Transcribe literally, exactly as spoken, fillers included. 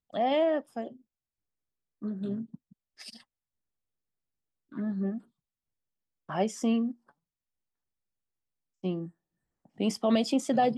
É, foi. Uhum, uhum. Ai, sim, sim. Principalmente em cidade